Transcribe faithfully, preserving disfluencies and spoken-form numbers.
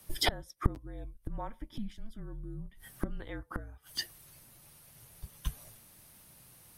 Test program, the modifications were removed from the aircraft.